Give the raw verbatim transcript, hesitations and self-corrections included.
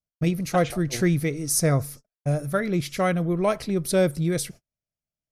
may even try to retrieve it itself. Uh, at the very least, China will likely observe the U S